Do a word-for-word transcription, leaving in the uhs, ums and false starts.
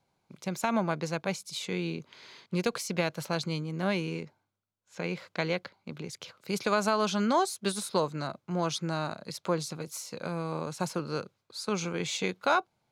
тем самым обезопасить еще и не только себя от осложнений, но и своих коллег и близких. Если у вас заложен нос, безусловно, можно использовать сосудосуживающий кап.